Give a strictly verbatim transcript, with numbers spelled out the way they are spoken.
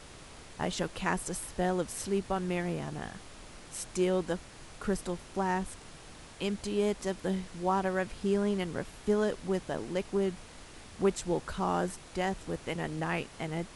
I shall cast a spell of sleep on Mariana, steal the crystal flask, empty it of the water of healing, and refill it with a liquid which will cause death within a night and a